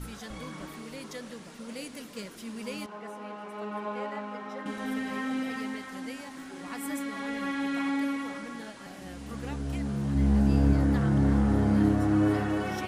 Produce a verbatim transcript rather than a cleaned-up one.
في جندوبة، في ولاية جندوبة، في ولاية الكاف، في ولاية قصرية الجندة في الأيامات هذيا، وعززنا وعملنا قطاع وعملنا بروجرام كامل.